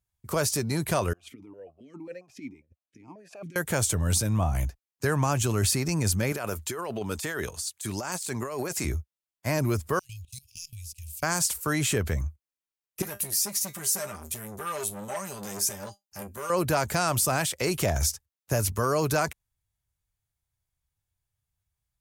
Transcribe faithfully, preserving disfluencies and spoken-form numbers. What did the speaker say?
requested new colors for their award-winning seating. They always have their customers in mind. Their modular seating is made out of durable materials to last and grow with you. And with Burrow, you always get fast, free shipping. Get up to sixty percent off during Burrow's Memorial Day sale at burrow.com slash ACAST. That's burrow.com.